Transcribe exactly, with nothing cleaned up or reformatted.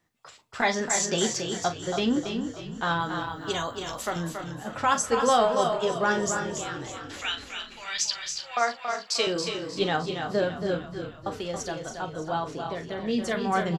present, present state, state of living, living um, um, you know, you know, from, from across the globe, globe it runs the gamut. From, from poorest to, to, you know, you know the, the, the wealthiest of the, of the wealthy. Their, their needs are more than